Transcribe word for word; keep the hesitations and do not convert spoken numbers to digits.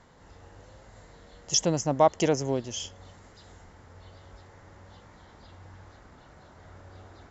ты что нас на бабки разводишь